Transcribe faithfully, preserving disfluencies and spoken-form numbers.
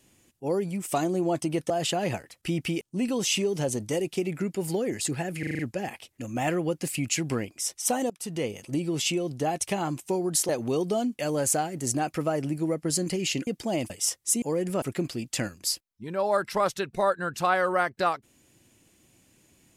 Or you finally want to get slash iHeart. P P Legal Shield has a dedicated group of lawyers who have your back, no matter what the future brings. Sign up today at LegalShield.com forward slash Will Done. L S I does not provide legal representation, plan advice, see or advice for complete terms. You know our trusted partner, Tire Rack dot com.